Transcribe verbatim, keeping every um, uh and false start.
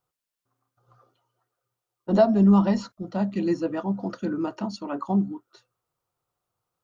Madame de Noirès conta qu'elle les avait rencontrés le matin sur la grande route.